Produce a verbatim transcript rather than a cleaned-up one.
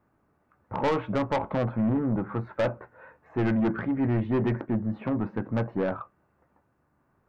Proche d'importantes mines de phosphate, c'est le lieu privilégié d'expédition de cette matière.